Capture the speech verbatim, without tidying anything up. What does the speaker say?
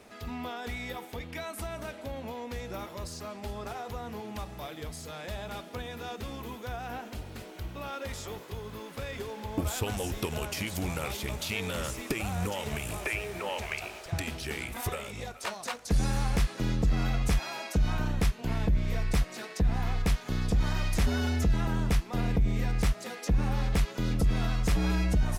Maria foi casada com um homem da roça, morava numa palhoça, era a prenda do lugar. Lá deixou tudo, veio morar. O som automotivo na Argentina tem nome, tem nome. D J Fran.